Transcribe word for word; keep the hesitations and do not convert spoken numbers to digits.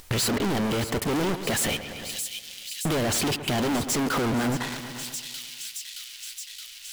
som envetet ville locka sig. Deras lycka hade nått sin kulmen